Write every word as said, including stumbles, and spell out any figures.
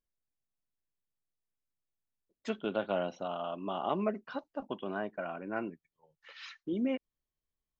ちょっとだからさ、まあ、あんまり勝ったことないからあれなんだけど、イメ